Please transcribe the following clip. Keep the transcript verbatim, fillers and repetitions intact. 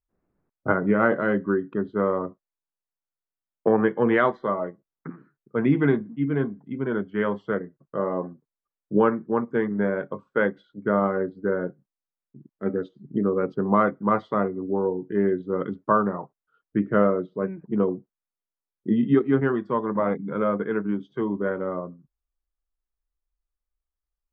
Uh, yeah, I, I agree because uh, on the on the outside, and even in even in even in a jail setting, um, one one thing that affects guys that I guess you know that's in my my side of the world is uh, is burnout because like mm. you know you, you'll hear me talking about it in other interviews too that um,